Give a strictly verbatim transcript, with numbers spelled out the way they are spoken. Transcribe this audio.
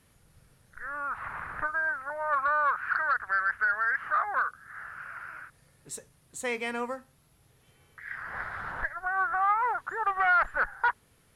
Say, say again, over.